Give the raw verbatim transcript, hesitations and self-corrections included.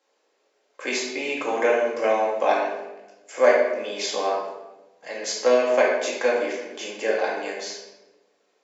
Crispy golden brown bun, fried mee sua, and Stir Fried Chicken with Ginger Onions.